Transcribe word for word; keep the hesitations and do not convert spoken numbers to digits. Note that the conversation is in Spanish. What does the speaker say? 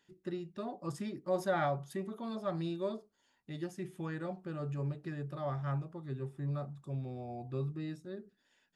Trito, o sí, o sea, sí fui con los amigos, ellos sí fueron, pero yo me quedé trabajando porque yo fui una, como dos veces.